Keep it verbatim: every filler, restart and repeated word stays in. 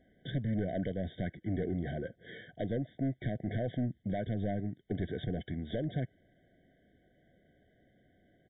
Tribüne am Donnerstag in der Unihalle. Ansonsten Karten kaufen, weitersagen und jetzt erstmal noch den Sonntag.